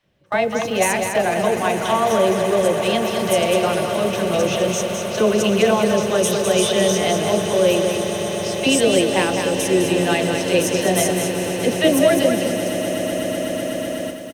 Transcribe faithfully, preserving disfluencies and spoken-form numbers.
Privacy Act that I hope my colleagues will advance today on a cloture motion so we can get on this legislation and hopefully speedily pass it through the United States Senate. It's been more than